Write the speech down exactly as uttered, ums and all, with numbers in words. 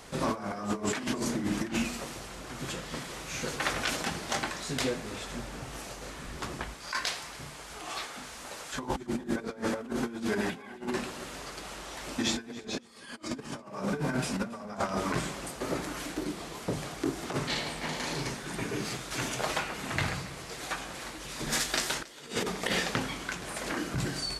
Allah razı olsun. Çok sevgilim. Sıcaklaştı. Çok büyük bir fedakarlık özveriyle işleri gerçekleştirmesini sağladı. Hepsinden Allah razı olsun.